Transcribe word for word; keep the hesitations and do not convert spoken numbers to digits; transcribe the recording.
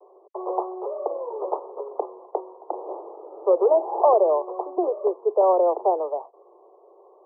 Σφοδούλες, ωραίο. Τι βρίσκεται ωραίο φαίνομαι.